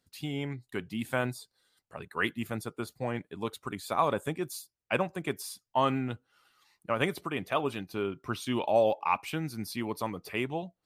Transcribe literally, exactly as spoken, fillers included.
team, good defense, probably great defense at this point. It looks pretty solid. I think it's, I don't think it's un, no, I think it's pretty intelligent to pursue all options and see what's on the table.